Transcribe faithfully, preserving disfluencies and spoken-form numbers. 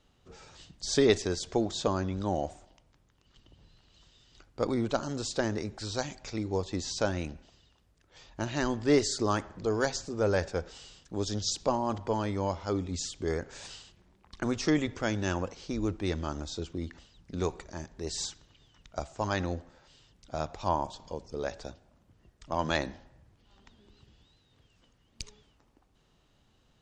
see it as Paul signing off, but we would understand exactly what he's saying and how this, like the rest of the letter, was inspired by your Holy Spirit. And we truly pray now that he would be among us as we look at this uh, final uh, part of the letter. Amen.